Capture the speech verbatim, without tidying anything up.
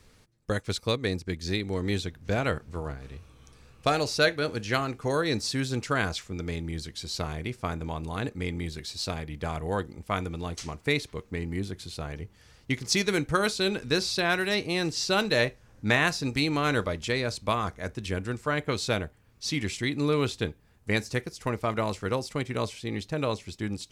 Breakfast Club means Big Z, more music, better variety. Final segment with John Corey and Susan Trask from the Maine Music Society. Find them online at maine music society dot org. You can find them and like them on Facebook, Maine Music Society. You can see them in person this Saturday and Sunday, Mass in B minor by J S Bach at the Gendron Franco Center, Cedar Street in Lewiston. Advance tickets, twenty-five dollars for adults, twenty-two dollars for seniors, ten dollars for students,